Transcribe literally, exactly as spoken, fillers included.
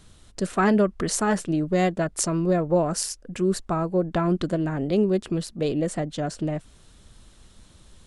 To find out precisely where that somewhere was, Drew Spargo down to the landing which Miss Bayliss had just left.